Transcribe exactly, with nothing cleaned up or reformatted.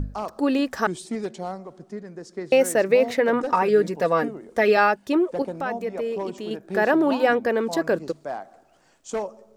कुलीखाने सर्वेक्षणम् आयोजितवान् तया किम् उत्पाद्यते इति करमूल्याङ्कनं च कर्तुम्